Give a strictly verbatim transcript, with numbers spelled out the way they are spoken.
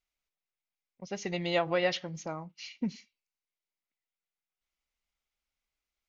Bon, ça, c'est les meilleurs voyages comme ça, hein.